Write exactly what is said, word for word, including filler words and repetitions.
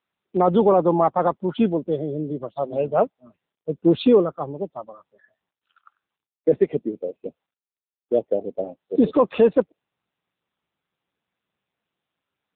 नाजुक वाला जो माथा का तुलसी बोलते हैं हिंदी भाषा में इधर, तो तुलसी वाला का हम लोग चावल बनाते हैं। कैसे खेती होता है इसका, क्या क्या होता है इसको? खेत से